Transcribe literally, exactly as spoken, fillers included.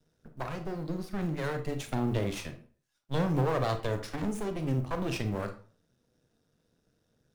by the Lutheran Heritage Foundation. Learn more about their translating and publishing work